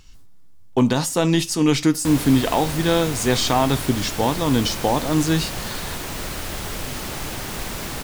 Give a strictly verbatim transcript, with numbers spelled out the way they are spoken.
Und das dann nicht zu unterstützen, finde ich auch wieder sehr schade für die Sportler und den Sport an sich.